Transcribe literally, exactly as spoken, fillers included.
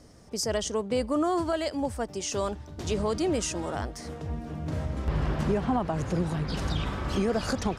پسرش را بیگناه ولی مفتشان جهادی می شمارند. یا همه بر دروغ گفتن یا را خطم